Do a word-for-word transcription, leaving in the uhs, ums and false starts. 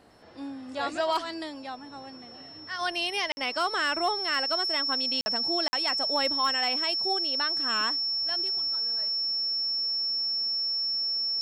ยอมให้เขาวันหนึ่งยอมให้เขาวันหนึ่งอ่ะวันนี้เนี่ยไหนๆก็มาร่วมงานแล้วก็มาแสดงความยินดีกับทั้งคู่แล้วอยากจะอวยพรอะไรให้คู่นี้บ้างคะเริ่มที่คุณก่อนเลย